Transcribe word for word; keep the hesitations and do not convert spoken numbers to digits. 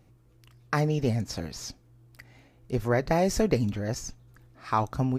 I need answers. If red dye is so dangerous, how come